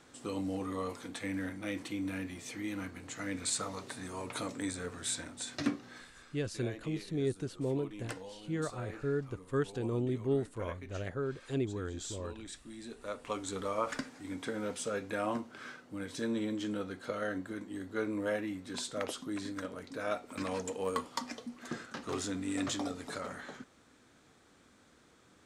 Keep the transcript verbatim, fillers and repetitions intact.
Spill motor oil container in nineteen ninety-three, and I've been trying to sell it to the oil companies ever since. Yes, and it comes to me at this moment that here I heard the first and only bullfrog that I heard anywhere in Florida. Slowly squeeze it, that plugs it off. You can turn it upside down. When it's in the engine of the car and good, you're good and ready, you just stop squeezing it like that, and all the oil goes in the engine of the car.